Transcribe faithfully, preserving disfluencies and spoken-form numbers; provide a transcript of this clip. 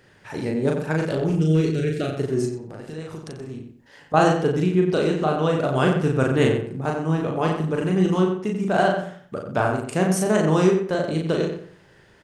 يعني ياخد حاجه تقويه ان هو يقدر يطلع التلفزيون، بعد كده ياخد تدريب، بعد التدريب يبدا يطلع ان هو يبقى معد البرنامج، بعد ان هو يبقى معد البرنامج ان هو يبتدي بقى ب- بعد كام سنه ان هو يبدا يبدا